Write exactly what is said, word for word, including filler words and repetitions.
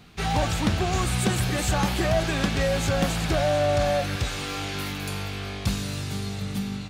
Bo twój puls przyspiesza, kiedy bierzesz wdech.